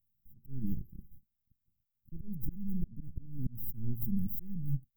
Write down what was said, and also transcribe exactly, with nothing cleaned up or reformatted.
for thirty acres. For those gentlemen that bet only themselves and their family,